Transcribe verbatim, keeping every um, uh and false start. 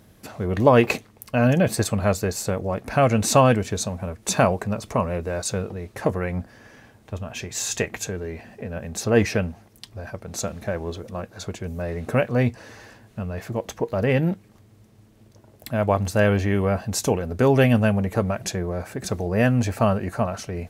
we would like. And you notice this one has this uh, white powder inside, which is some kind of talc, and that's primarily there so that the covering doesn't actually stick to the inner insulation. There have been certain cables like this which have been made incorrectly, and they forgot to put that in. Uh, what happens there is you uh, install it in the building, and then when you come back to uh, fix up all the ends, you find that you can't actually